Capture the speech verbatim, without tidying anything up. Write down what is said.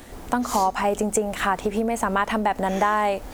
ต้องขออภัยจริงๆค่ะที่พี่ไม่สามารถทำแบบนั้นได้